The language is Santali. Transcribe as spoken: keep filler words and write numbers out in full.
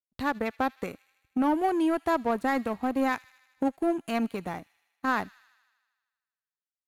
ᱴᱚᱴᱷᱟ ᱵᱮᱯᱟᱨᱛᱮ ᱱᱚᱢᱚᱱᱤᱭᱚᱛᱟ ᱵᱚᱡᱟᱭ ᱫᱚᱦᱚᱭ ᱨᱮᱭᱟᱜ ᱦᱩᱠᱩᱢ ᱮᱢ ᱠᱮᱫᱟᱭ ᱟᱨ